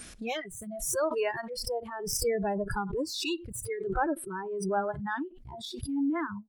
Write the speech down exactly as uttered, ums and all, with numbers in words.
Yes, and if Sylvia understood how to steer by the compass, she could steer the butterfly as well at night as she can now.